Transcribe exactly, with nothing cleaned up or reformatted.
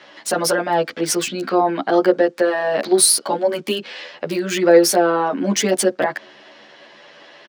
Samozrejme aj k príslušníkom el gé bé té plus komunity využívajú sa mučiace praktiky.